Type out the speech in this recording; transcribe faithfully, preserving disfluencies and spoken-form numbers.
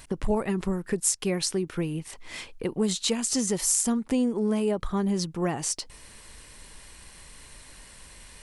The poor emperor could scarcely breathe. It was just as if something lay upon his breast.